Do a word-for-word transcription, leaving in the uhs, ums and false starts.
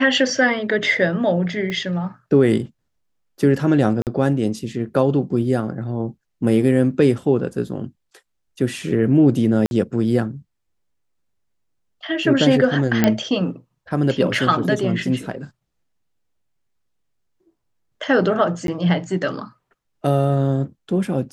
它是算一个权谋剧是吗？对，就是他们两个的观点其实高度不一样，然后每个人背后的这种就是目的呢也不一样。它是不是一个还还挺他们的表现是非常精彩的。它有多少集你还记得吗？呃，多少